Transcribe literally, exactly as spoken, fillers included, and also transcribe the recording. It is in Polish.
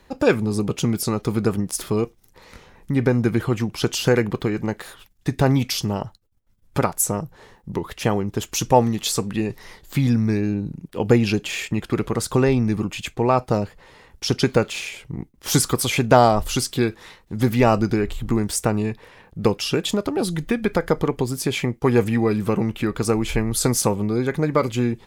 Na pewno zobaczymy, co na to wydawnictwo. Nie będę wychodził przed szereg, bo to jednak tytaniczna praca, bo chciałem też przypomnieć sobie filmy, obejrzeć niektóre po raz kolejny, wrócić po latach, przeczytać wszystko, co się da, wszystkie wywiady, do jakich byłem w stanie dotrzeć. Natomiast gdyby taka propozycja się pojawiła i warunki okazały się sensowne, jak najbardziej